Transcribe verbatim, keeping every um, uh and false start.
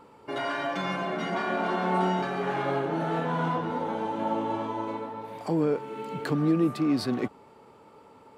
Our community is an